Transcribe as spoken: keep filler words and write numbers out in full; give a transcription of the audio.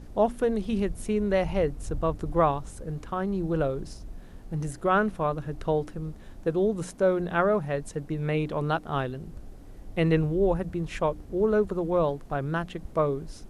Often he had seen their heads above the grass and tiny willows, and his grandfather had told him that all the stone arrowheads had been made on that island, and in war had been shot all over the world by magic bows.